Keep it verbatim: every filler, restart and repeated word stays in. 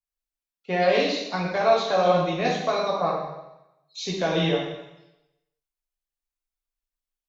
Que a ells encara els quedaven diners per a tapar-la, si calia.